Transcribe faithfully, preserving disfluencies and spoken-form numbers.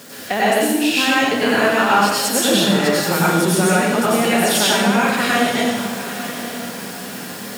Es scheint in einer Art Zwischenwelt gefangen zu sein, aus der es scheinbar kein